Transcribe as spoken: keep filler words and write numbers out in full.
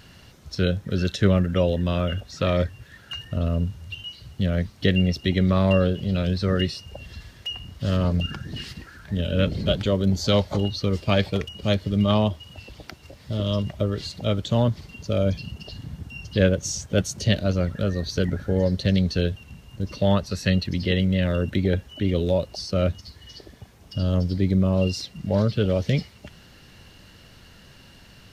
it's a, it was a two hundred dollar mow. So um, you know, getting this bigger mower, you know, is already um, you know, that, that job in itself will sort of pay for pay for the mower um, over its, over time. So yeah, that's that's ten, as I as I've said before, I'm tending to, the clients I seem to be getting now are bigger bigger lots, so um, the bigger mower's warranted, I think.